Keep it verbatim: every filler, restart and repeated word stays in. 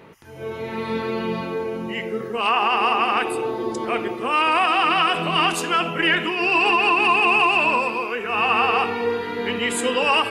Играть, когда точно в бреду я, ни слов